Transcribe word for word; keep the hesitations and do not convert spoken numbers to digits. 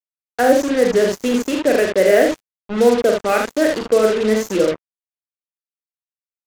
És un exercici que requereix molta força i coordinació.